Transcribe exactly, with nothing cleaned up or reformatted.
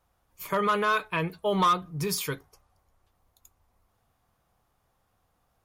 Fermanagh and Omagh District.